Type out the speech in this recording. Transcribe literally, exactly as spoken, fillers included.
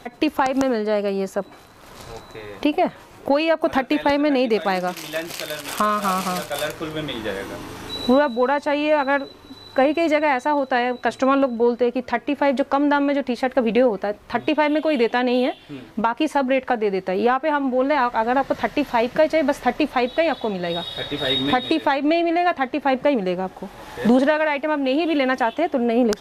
Thirty five में मिल जाएगा ये सब। ठीक है, कोई आपको थर्टी फाइव में नहीं दे पाएगा। हाँ हाँ हाँ, कलरफुल में मिल जाएगा। पूरा बोरा चाहिए। अगर कई कई जगह ऐसा होता है, कस्टमर लोग बोलते हैं कि थर्टी फाइव जो कम दाम में जो टी शर्ट का वीडियो होता है थर्टी फाइव में कोई देता नहीं है, बाकी सब रेट का दे देता है। यहाँ पे हम बोल रहे हैं अगर आपको थर्टी फाइव का ही चाहिए, बस थर्टी फाइव का ही आपको मिलेगा। थर्टी फाइव में ही मिलेगा, थर्टी फाइव का ही मिलेगा आपको। दूसरा अगर आइटम आप नहीं भी लेना चाहते हैं तो नहीं ले